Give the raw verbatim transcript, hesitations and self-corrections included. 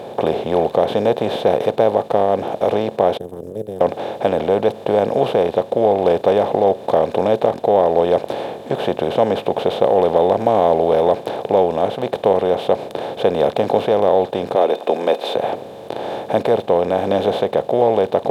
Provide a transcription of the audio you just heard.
Buckley julkaisi netissä epävakaan, riipaisevan videon hänen löydettyään useita kuolleita ja loukkaantuneita koaloja yksityisomistuksessa olevalla maa-alueella Lounais-Victoriassa sen jälkeen, kun siellä oltiin kaadettu metsää. Hän kertoi nähneensä sekä kuolleita